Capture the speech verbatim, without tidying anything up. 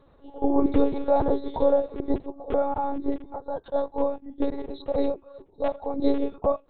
uburyo inganda zikora imiti mu buhanzi agacago n'igerezayo zakongererwa